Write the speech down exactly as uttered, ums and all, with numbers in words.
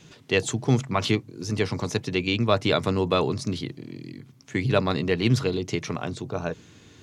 der Zukunft. Manche sind ja schon Konzepte der Gegenwart, die einfach nur bei uns nicht für jedermann in der Lebensrealität schon Einzug gehalten.